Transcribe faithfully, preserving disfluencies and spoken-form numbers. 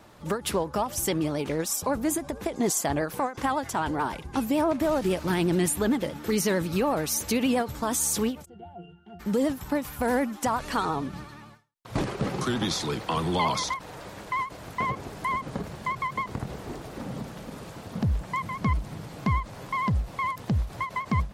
virtual golf simulators, or visit the fitness center for a Peloton ride. Availability at Langham is limited. Reserve your Studio Plus suite today at live preferred dot com. Previously on Lost.